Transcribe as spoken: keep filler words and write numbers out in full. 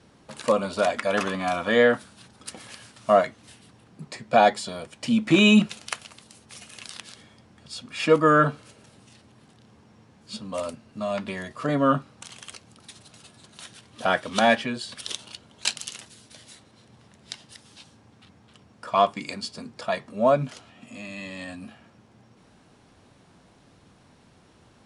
How fun is that? Got everything out of there. Alright, two packs of T P. Got some sugar. Some uh, non-dairy creamer. Pack of matches. Coffee Instant Type one. And